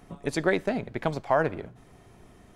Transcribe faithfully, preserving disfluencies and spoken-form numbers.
it's a great thing. It becomes a part of you.